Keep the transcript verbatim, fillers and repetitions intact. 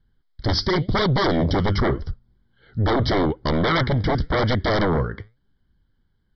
To stay plugged in to the truth, go to American Truth Project dot org.